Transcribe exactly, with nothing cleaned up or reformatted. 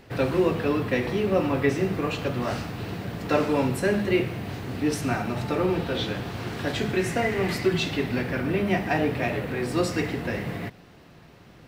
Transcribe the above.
Тагула Калыка Киева, магазин Крошка два. В торговом центре «Весна» на втором этаже. Хочу представить вам стульчики для кормления Арикари, производства Китай.